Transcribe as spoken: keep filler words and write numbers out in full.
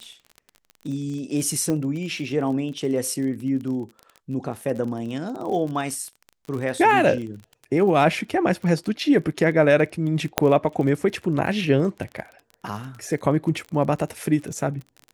E esse sanduíche, geralmente, ele é servido no café da manhã ou mais pro resto Cara, do dia? Eu acho que é mais pro resto do dia, porque a galera que me indicou lá pra comer foi, tipo, na janta, cara. Ah. Que você come com, tipo, uma batata frita, sabe?